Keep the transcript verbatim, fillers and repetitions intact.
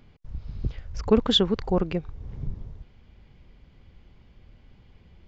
сколько живут корги